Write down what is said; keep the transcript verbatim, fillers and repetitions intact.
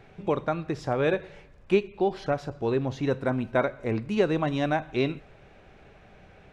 importante saber qué cosas podemos ir a tramitar el día de mañana en